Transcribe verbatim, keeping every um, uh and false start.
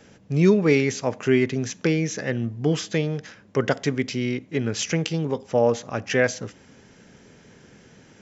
New ways of creating space and boosting productivity in a shrinking workforce are just a